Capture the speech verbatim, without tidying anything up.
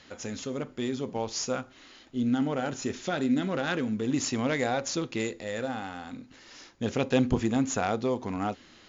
ragazza in sovrappeso possa innamorarsi e far innamorare un bellissimo ragazzo che era nel frattempo fidanzato con un altro.